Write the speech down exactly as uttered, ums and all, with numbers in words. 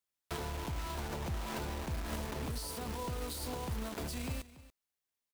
Мы с тобой условно птицы.